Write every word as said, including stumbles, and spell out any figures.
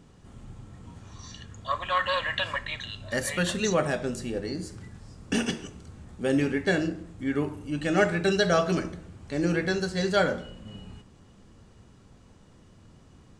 I will order written material. Especially right? What happens here is when you return, you do you cannot return the document. Can you return the sales order?